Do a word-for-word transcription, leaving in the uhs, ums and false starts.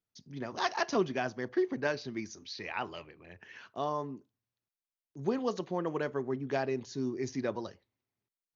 you know, I, I told you guys, man, pre-production be some shit. I love it, man. Um, when was the point or whatever where you got into N C double A?